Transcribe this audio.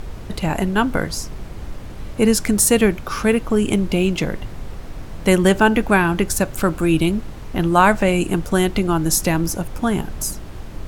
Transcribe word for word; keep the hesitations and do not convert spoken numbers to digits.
habitat in numbers. It is considered critically endangered. They live underground except for breeding and larvae implanting on the stems of plants.